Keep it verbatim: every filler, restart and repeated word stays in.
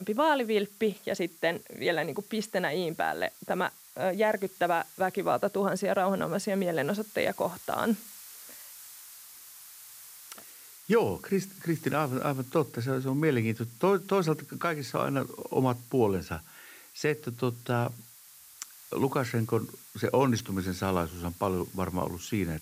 vaalivilppi ja sitten vielä niin kuin pistenä iin päälle tämä järkyttävä väkivalta tuhansia rauhanomaisia mielenosoittajia kohtaan. Joo, Kristiina, aivan, aivan totta. Se on, se on mielenkiintoista. To, toisaalta kaikissa on aina omat puolensa. Se, että tota, Lukašenkon se onnistumisen salaisuus on paljon varmaan ollut siinä,